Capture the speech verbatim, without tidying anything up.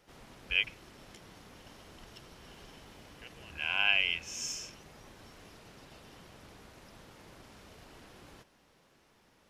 Big. Good one. Nice.